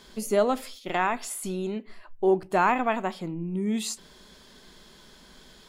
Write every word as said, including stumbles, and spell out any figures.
jezelf graag zien, ook daar waar dat je nu staat.